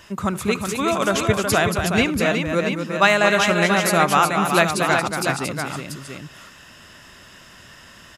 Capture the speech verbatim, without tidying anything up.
ein Konflikt früher oder später zu einem Problem werden würde, war ja leider schon länger zu erwarten, vielleicht sogar abzusehen.